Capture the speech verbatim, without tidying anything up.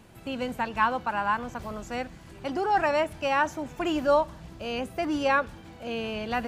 Steven Salgado para darnos a conocer el duro revés que ha sufrido eh, este día eh, la